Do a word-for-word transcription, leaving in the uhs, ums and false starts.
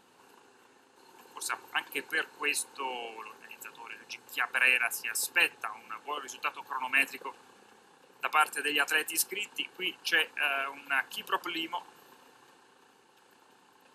Forse anche per questo l'organizzatore del G P Cabrera si aspetta un buon risultato cronometrico da parte degli atleti iscritti. Qui c'è uh, un Kiprop Limo